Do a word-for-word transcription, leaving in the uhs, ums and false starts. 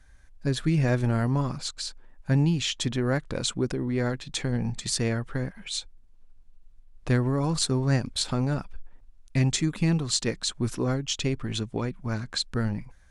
as we have in our mosques a niche to direct us whither we are to turn to say our prayers. There were also lamps hung up, and two candlesticks with large tapers of white wax burning.